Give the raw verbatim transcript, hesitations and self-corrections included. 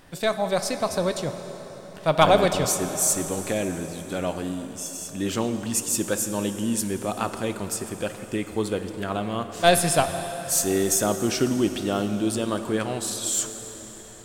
Se faire renverser par sa voiture. Enfin, par ah, la voiture. C'est, c'est bancal. Alors, il, les gens oublient ce qui s'est passé dans l'église, mais pas après, quand il s'est fait percuter, Kroos va lui tenir la main. Ah, c'est ça. C'est, c'est un peu chelou. Et puis, il y a une deuxième incohérence.